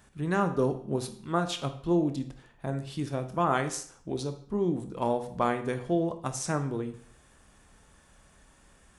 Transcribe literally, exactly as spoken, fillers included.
Rinaldo was much applauded and his advice was approved of by the whole assembly.